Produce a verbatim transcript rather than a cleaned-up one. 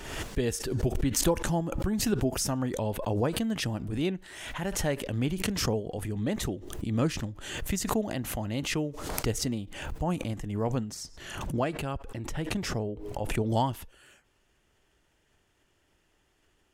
best book bits dot com brings you the book summary of Awaken the Giant Within, How to Take Immediate Control of Your Mental, Emotional, Physical and Financial Destiny by Anthony Robbins. Wake up and take control of your life.